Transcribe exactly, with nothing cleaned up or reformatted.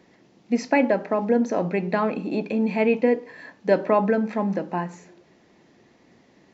Despite the problems or breakdown it inherited the problem from the past